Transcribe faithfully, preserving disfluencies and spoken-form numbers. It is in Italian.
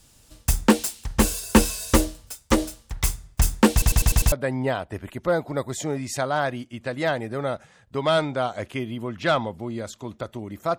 Guadagnate, perché poi è anche una questione di salari italiani ed è una domanda che rivolgiamo a voi ascoltatori.